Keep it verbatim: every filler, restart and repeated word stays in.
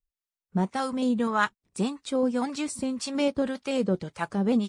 また梅色は全長よんじゅっセンチメートル程度と高紅